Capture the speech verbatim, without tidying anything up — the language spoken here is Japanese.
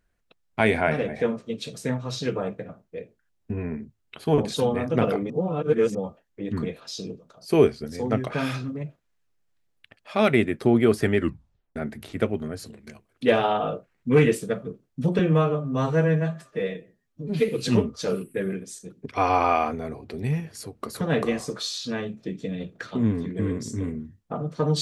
はいはまで基いはい。本的に直線を走るバイクなので、うん。そうもう湘南ですよね。なんか、とかで海をあるよりもゆっうん。くり走るとか、そうですよね。そういうなんか、は感じのね、ハーレーで峠を攻めるなんて聞いたことないですもんね。いやー、無理ですね。なんか本当に曲が、曲がれなくて、結構事うん。故っちゃうレベルですね。ああ、なるほどね。そっかそかなり減っか。速しないといけないかうん、っていうレうん、ベルですね。うん。あの楽